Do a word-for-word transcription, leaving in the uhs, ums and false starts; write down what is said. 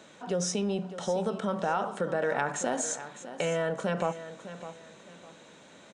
You'll see me pull the pump out for better access and clamp off